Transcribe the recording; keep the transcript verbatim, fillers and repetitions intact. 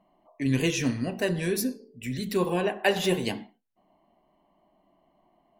Une région montagneuse du littoral algérien.